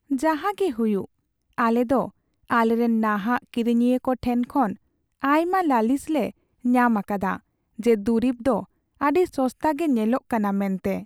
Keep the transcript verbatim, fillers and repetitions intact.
ᱡᱟᱦᱟᱸ ᱜᱮ ᱦᱩᱭᱩᱜ, ᱟᱞᱮ ᱫᱚ ᱟᱞᱮᱨᱮᱱ ᱱᱟᱦᱟᱜ ᱠᱤᱨᱤᱧᱤᱭᱟᱹ ᱠᱚ ᱴᱷᱮᱱ ᱠᱷᱚᱱ ᱟᱭᱢᱟ ᱞᱟᱹᱞᱤᱥ ᱞᱮ ᱧᱟᱢ ᱟᱠᱟᱫᱟ ᱡᱮ ᱫᱩᱨᱤᱵ ᱫᱚ ᱟᱹᱰᱤ ᱥᱚᱥᱛᱟ ᱜᱮ ᱧᱮᱞᱚᱜ ᱠᱟᱱᱟ ᱢᱮᱱᱛᱮ ᱾